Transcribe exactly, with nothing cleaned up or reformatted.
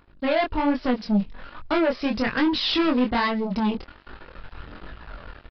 Later Paula said to me, "Oh, Rosita, I'm surely bad indeed."